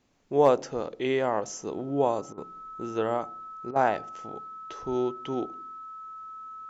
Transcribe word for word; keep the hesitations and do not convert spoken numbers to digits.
What else was there left to do?